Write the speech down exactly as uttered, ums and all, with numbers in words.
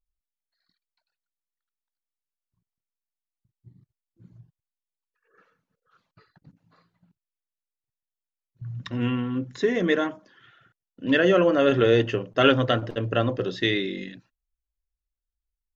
Mm, sí, mira, mira, yo alguna vez lo he hecho, tal vez no tan temprano, pero sí,